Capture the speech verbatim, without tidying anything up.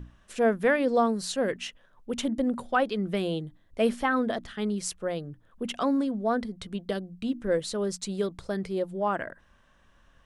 After a very long search, which had been quite in vain, they found a tiny spring, which only wanted to be dug deeper so as to yield plenty of water.